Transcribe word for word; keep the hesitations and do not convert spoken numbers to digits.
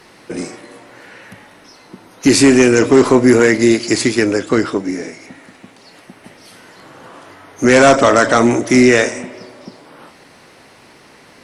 किसी के अंदर कोई खूबी होएगी, किसी के अंदर कोई खूबी होएगी। मेरा थोड़ा काम की है